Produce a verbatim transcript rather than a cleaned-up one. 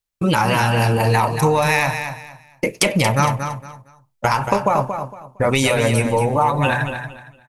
Tóm lại là là là, là ông thua ha. Chấp nhận không? Rồi hạnh phúc không? Rồi bây giờ là nhiệm vụ của ông là